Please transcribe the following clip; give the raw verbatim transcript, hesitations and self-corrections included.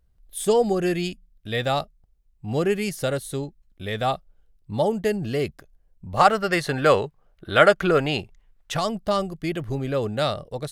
त्सो मोरिరీ లేదా మొరిరీ సరస్సు లేదా మౌంటెన్ లేక్ భారతదేశంలో లడఖ్ లోని చాంగ్థాంగ్ పీఠభూమిలో ఉన్న ఒక